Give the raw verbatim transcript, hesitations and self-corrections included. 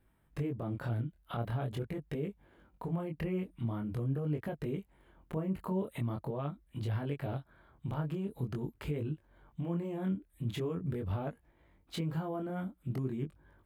ᱛᱮ ᱵᱟᱝᱠᱷᱟᱱ ᱟᱫᱷᱟ ᱡᱚᱴᱮᱫ ᱛᱮ ᱠᱚᱢᱟᱭᱤᱴ ᱨᱮ ᱢᱟᱱᱫᱚᱱᱰᱚ ᱞᱮᱠᱟᱛᱮ ᱯᱚᱭᱮᱱᱴ ᱠᱚ ᱮᱢᱟ ᱠᱚᱣᱟ, ᱡᱟᱦᱟᱸ ᱞᱮᱠᱟ ᱵᱷᱟᱜᱮ ᱩᱫᱩᱜ ᱠᱷᱮᱞ, ᱢᱚᱱᱮᱭᱟᱱ ᱡᱳᱨ ᱵᱮᱵᱷᱟᱨ, ᱪᱮᱸᱜᱷᱟᱣᱟᱱᱟᱜ ᱫᱩᱨᱤᱵ,